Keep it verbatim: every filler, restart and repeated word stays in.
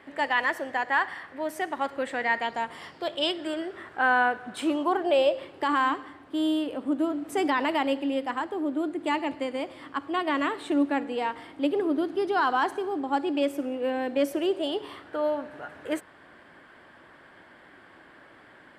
का गाना सुनता था वो उससे बहुत खुश हो जाता था। तो एक दिन झिंगुर ने कहा कि हुदूद से गाना गाने के लिए कहा, तो हुदूद क्या करते थे, अपना गाना शुरू कर दिया। लेकिन हुदूद की जो आवाज़ थी वो बहुत ही बेसुरी बेसुरी थी। तो इस